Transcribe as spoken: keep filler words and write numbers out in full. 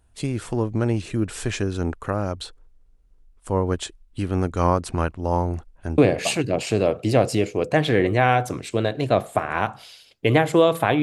sea full of many-hued fishes and crabs, for which even the gods might long and 对，是的，是的，比较接触。但是人家怎么说呢？那个法，人家说法语。